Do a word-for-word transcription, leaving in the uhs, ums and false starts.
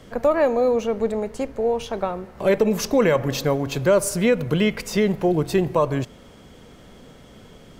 которые мы уже будем идти по шагам. А этому в школе обычно учат, да? Свет, блик, тень, полутень, падающий.